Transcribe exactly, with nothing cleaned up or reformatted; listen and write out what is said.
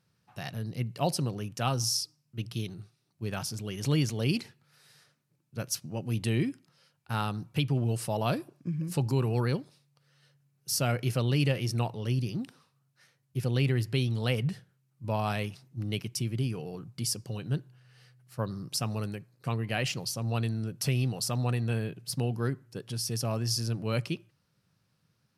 that. And it ultimately does begin with us as leaders. Leaders lead. That's what we do. Um, people will follow mm-hmm. for good or ill. So if a leader is not leading, if a leader is being led by negativity or disappointment from someone in the congregation or someone in the team or someone in the small group that just says, oh, this isn't working,